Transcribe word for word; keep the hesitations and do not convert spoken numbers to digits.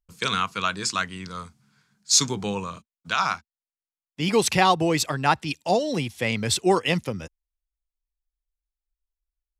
feeling. I feel like it's like either Super Bowl or die. The Eagles Cowboys are not the only famous or infamous